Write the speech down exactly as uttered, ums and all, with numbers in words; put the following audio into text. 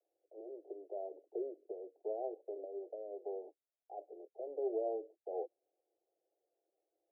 Steam converged T-shirts were also made available at the Nintendo World Store.